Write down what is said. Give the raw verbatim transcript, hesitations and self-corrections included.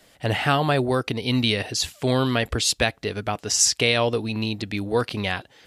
and how my work in India has formed my perspective about the scale that we need to be working at